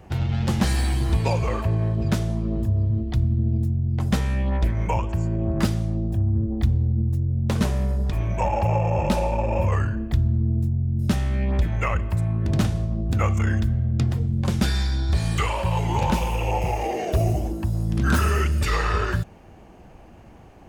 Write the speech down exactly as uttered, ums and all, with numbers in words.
Mother. Month. Mine. Night. Nothing.